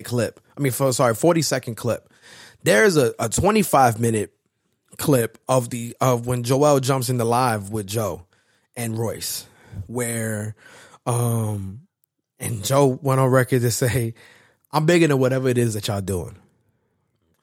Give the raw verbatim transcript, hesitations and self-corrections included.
clip. I mean, for, sorry, forty second clip. There's a, a twenty-five minute clip of the of when Joel jumps into live with Joe and Royce, where um and Joe went on record to say, "I'm bigger than whatever it is that y'all doing."